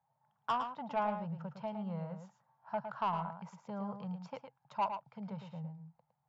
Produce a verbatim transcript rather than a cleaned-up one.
After driving for ten years, her car is still in tip-top condition.